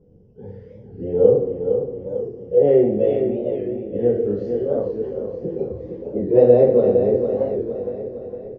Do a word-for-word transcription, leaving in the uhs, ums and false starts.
You know, you know, you know. Hey, baby, you're for sale. You better act like that.